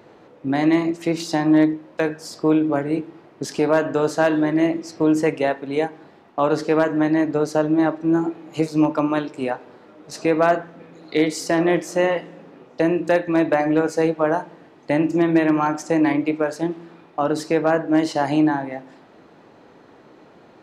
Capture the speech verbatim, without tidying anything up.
मैंने fifth standard तक school पढ़ी, उसके बाद दो साल मैंने स्कूल से गैप लिया और उसके बाद मैंने दो साल में अपना हिफ्ज़ मुकम्मल किया। उसके बाद एट्थ स्टैंडर्ड से टेंथ तक मैं बेंगलोर से ही पढ़ा। टेंथ में मेरे मार्क्स थे नाइन्टी परसेंट और उसके बाद मैं शाहीन आ गया।